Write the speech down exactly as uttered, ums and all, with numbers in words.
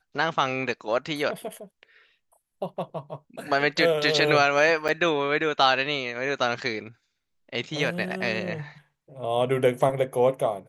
นั่งฟังเดอะโกสที่หยดมันเป็นเออจุดจุดชนวนไว้ไว้ดูไว้ดูตอนนี้ไว้ดูตอนกลางคืนไอ้ที่เอหยดเนี่ยแหละเออออ๋อดูเดอะฟังเดอะโกสก่อน